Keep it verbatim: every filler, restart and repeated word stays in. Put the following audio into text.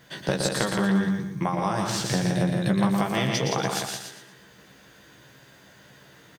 that's covering my life and, and, and my financial life.